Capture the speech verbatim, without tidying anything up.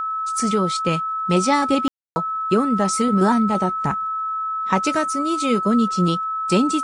出場してメジャーデビューをよんだすうむあんだだった。はちがつにじゅうごにちに前日